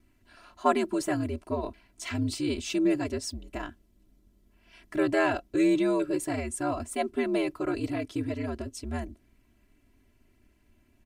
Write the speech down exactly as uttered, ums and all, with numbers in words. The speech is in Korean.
허리 부상을 입고 잠시 쉼을 가졌습니다. 그러다 의류 회사에서 샘플 메이커로 일할 기회를 얻었지만